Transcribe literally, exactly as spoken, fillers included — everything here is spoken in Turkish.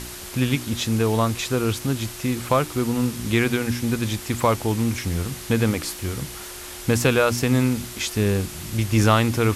emeklilik içinde olan kişiler arasında ciddi fark ve bunun geri dönüşünde de ciddi fark olduğunu düşünüyorum. Ne demek istiyorum? Mesela senin işte bir design tarafı